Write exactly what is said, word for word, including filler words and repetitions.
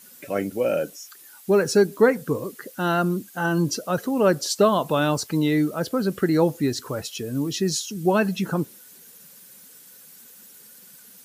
kind words. Well, it's a great book, um, and I thought I'd start by asking you, I suppose, a pretty obvious question, which is, why did you come